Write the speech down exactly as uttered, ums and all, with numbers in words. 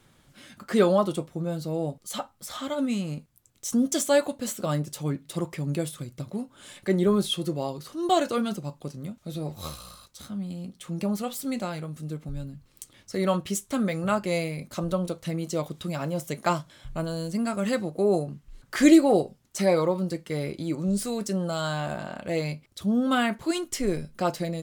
그 영화도 저 보면서 사, 사람이 진짜 사이코패스가 아닌데 저, 저렇게 연기할 수가 있다고? 약간 이러면서 저도 막 손발을 떨면서 봤거든요. 그래서 와, 참 존경스럽습니다. 이런 분들 보면은. 그래서 이런 비슷한 맥락의 감정적 데미지와 고통이 아니었을까라는 생각을 해보고, 그리고 제가 여러분들께 이 운수짓날의 정말 포인트가 되는